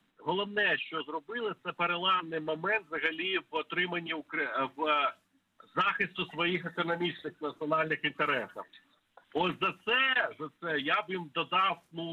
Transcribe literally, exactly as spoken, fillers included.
головне, що зробили, це переламний момент взагалі в отриманні в захисту своїх економічних національних інтересів. Ось за це, за це я б їм додав, ну,